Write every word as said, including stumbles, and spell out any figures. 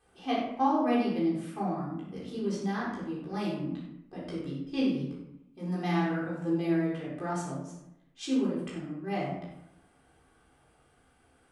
had already been informed that he was not to be blamed, but to be pitied, in the matter of the marriage at Brussels, she would have turned red.